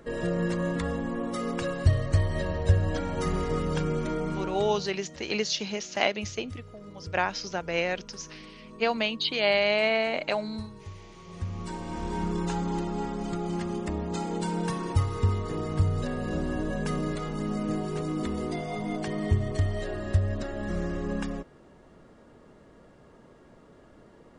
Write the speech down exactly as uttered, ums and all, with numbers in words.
Eles, eles te recebem sempre com os braços abertos. Realmente é, é um...